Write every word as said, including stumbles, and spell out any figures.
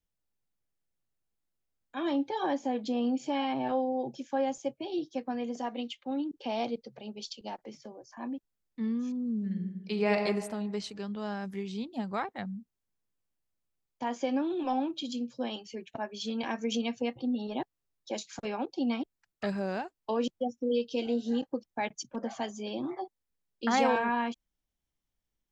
Ah, então, essa audiência é o que foi a C P I, que é quando eles abrem, tipo, um inquérito pra investigar a pessoa, sabe? Hum, e a- eles estão investigando a Virgínia agora? Tá sendo um monte de influencer, tipo, a Virgínia, a Virgínia foi a primeira, que acho que foi ontem, né? Aham. Hoje já foi aquele rico que participou da Fazenda, e Ah, eu, já